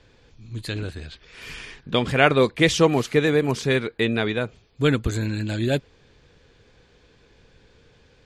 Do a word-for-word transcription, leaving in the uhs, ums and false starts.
Muchas gracias. Don Gerardo, ¿qué somos? ¿Qué debemos ser en Navidad? Bueno, pues en, en Navidad